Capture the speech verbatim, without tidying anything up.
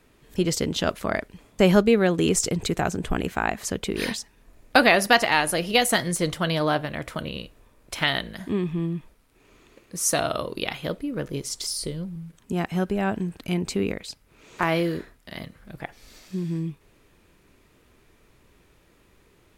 He just didn't show up for it. So he'll be released in two thousand twenty-five, so two years. Okay, I was about to ask, like, he got sentenced in twenty eleven or twenty ten. Mm-hmm. So, yeah, he'll be released soon. Yeah, he'll be out in, in two years. I, okay. Mm-hmm.